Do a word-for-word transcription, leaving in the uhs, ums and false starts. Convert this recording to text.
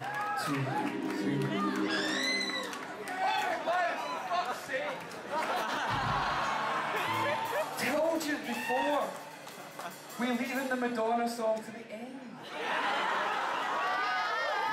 two, three. Told you before, we're leaving the Madonna song to the end.